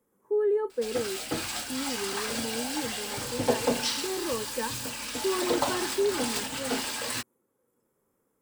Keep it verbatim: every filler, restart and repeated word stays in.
Julio Pérez, líder del Movimiento Nacional de Rocha por el Partido Nacional.